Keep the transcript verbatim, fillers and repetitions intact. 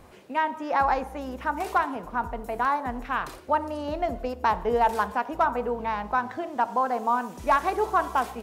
งาน จี แอล ไอ ซี ทำให้กวางเห็นความเป็นไปได้นั้นค่ะวันนี้หนึ่งปีแปดเดือนหลังจากที่กวางไปดูงานกวางขึ้น Double Diamond อยากให้ทุกคนตัดสิน